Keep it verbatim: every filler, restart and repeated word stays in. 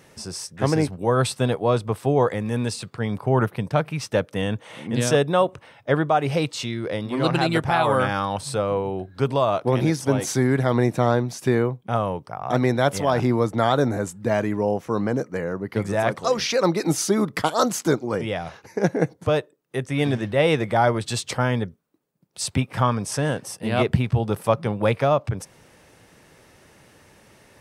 This is, this How many? is worse than it was before. And then the Supreme Court of Kentucky stepped in and yeah. said, nope, everybody hates you and you We're don't have your power. power now, so good luck. Well, and he's been like, sued how many times, too? Oh, God. I mean, that's yeah. why he was not in his daddy role for a minute there, because exactly. it's like, oh, shit, I'm getting sued constantly. Yeah. But at the end of the day, the guy was just trying to speak common sense and yep. get people to fucking wake up and